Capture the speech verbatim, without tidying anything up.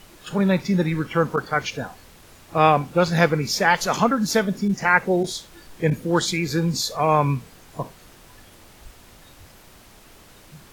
twenty nineteen that he returned for a touchdown. Um, doesn't have any sacks. one hundred seventeen tackles in four seasons. Um,